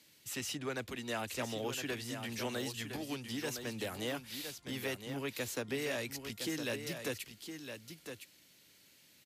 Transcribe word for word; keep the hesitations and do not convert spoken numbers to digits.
C'est Sidoine Apollinaire à Clermont reçu la visite d'une journaliste du Burundi la semaine dernière. Yvette Mouré-Kassabé a expliqué la dictature.